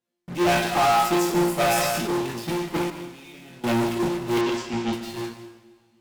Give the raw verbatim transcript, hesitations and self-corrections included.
Die Antarktis umfasst die